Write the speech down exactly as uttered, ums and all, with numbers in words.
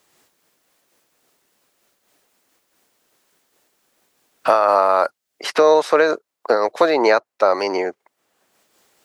ああ、人それあの、個人に合ったメニュー